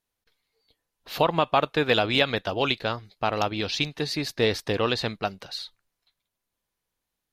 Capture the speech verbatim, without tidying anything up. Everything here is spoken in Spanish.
Forma parte de la vía metabólica para la biosíntesis de esteroles en plantas.